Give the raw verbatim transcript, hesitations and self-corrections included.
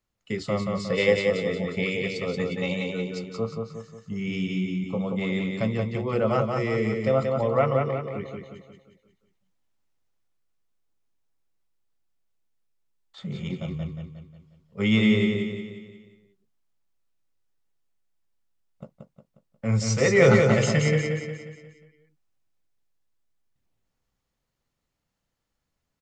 que son, no sé, sobre mujeres, sobre dinero y esas cosas. Y como que el kanji antiguo era más de temas como random, por ejemplo. Sí, también. Oye, ¿en serio? ¿En serio?